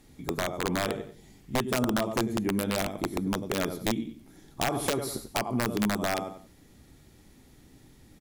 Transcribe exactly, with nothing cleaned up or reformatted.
इकता फरमाए। ये चंद बातें थी जो मैंने आपकी खिदमत में अर्ज की। हर शख्स अपना जिम्मेदार